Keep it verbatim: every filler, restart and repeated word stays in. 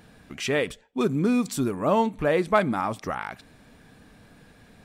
shapes would move to the wrong place by mouse drags.